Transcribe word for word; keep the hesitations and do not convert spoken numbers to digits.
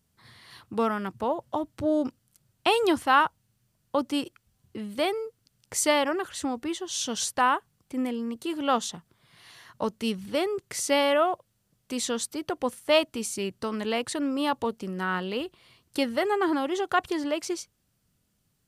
μπορώ να πω, όπου ένιωθα ότι δεν ξέρω να χρησιμοποιήσω σωστά την ελληνική γλώσσα. Ότι δεν ξέρω τη σωστή τοποθέτηση των λέξεων μία από την άλλη και δεν αναγνωρίζω κάποιες λέξεις